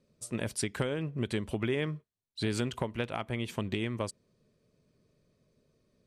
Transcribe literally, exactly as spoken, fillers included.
F C Köln mit dem Problem, sie sind komplett abhängig von dem, was